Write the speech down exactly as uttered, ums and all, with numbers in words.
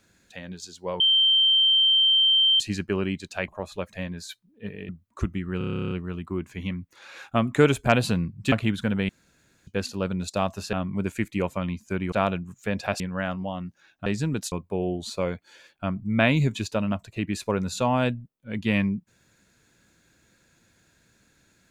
left-handers as well. His ability to take across left-handers it could be really, really good for him. Um, Curtis Patterson, did like he was going to be best eleven to start the um, with a fifty off only thirty. Started fantastic in round one season, but still balls. So um, may have just done enough to keep his spot in the side. Again,